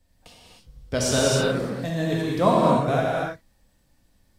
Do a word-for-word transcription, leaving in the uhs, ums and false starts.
Best setup. And then if we don't want it back,